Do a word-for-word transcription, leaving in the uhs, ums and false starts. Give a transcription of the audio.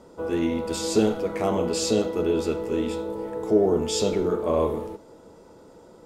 The descent, the common descent that is at the core and center of